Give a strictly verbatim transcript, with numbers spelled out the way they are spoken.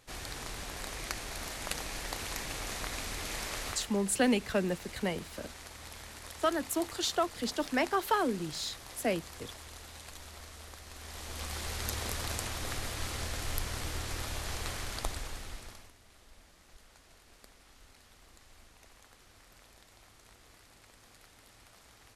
Das Schmunzeln nicht verkneifen. So ein Zuckerstock ist doch mega fallisch, sagt er.